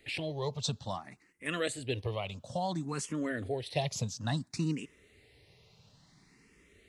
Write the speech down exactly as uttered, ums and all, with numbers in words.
National Roper Supply. N R S has been providing quality Western wear and horse tack since nineteen eighty.